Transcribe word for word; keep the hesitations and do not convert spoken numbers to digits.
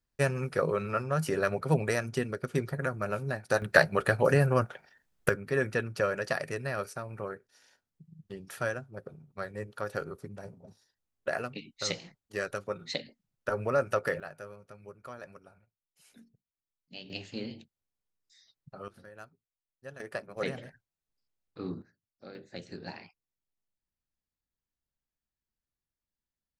đen kiểu nó nó chỉ là một cái vùng đen trên mấy cái phim khác đâu, mà nó là toàn cảnh một cái hố đen luôn, từng cái đường chân trời nó chạy thế nào, xong rồi nhìn phê lắm. Mày mày nên coi thử phim đấy, đã lắm. Thì tao, sẽ giờ tao muốn sẽ tao muốn lần tao kể lại, tao tao muốn coi lại một lần. nghe nghe phê đấy. Ừ, phê lắm, nhất là cái cảnh của hố đen Phải đấy. ừ, rồi phải thử lại.